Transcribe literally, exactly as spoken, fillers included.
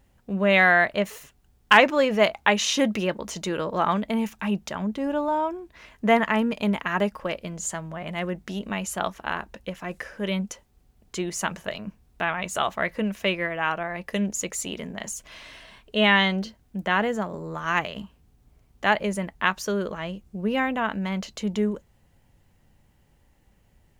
where if I believe that I should be able to do it alone, and if I don't do it alone, then I'm inadequate in some way, and I would beat myself up if I couldn't do something by myself, or I couldn't figure it out, or I couldn't succeed in this. And that is a lie. That is an absolute lie. We are not meant to do